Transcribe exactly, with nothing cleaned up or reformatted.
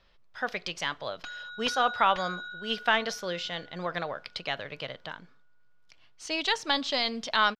perfect example of we saw a problem, we find a solution, and we're going to work together to get it done. So you just mentioned um,